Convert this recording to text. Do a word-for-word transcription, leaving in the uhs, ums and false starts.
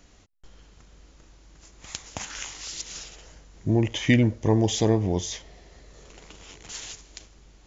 мультфильм про мусоровоз